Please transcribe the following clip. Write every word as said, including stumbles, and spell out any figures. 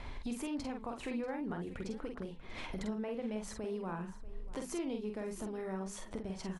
You seem to have got through your own money pretty quickly, and to have made a mess where you are. The sooner you go somewhere else, the better.